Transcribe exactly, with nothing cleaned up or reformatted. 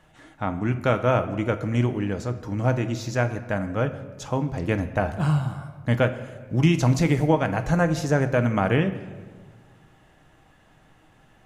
아, 물가가 우리가 금리를 올려서 둔화되기 시작했다는 걸 처음 발견했다. 아. 그러니까 우리 정책의 효과가 나타나기 시작했다는 말을